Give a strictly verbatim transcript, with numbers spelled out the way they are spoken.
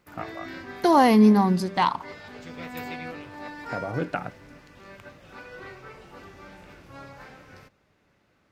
好吧。对，你怎么知道？好吧，会打。